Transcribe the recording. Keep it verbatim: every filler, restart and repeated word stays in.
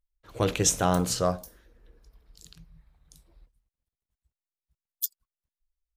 qualche stanza.